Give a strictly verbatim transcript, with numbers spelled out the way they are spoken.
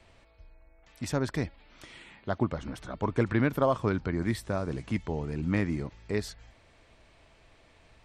¿Y sabes qué? La culpa es nuestra, porque el primer trabajo del periodista, del equipo, del medio, es